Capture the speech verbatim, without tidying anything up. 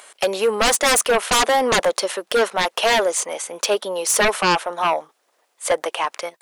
and you must ask your father and mother to forgive my carelessness in taking you so far from home," said the captain.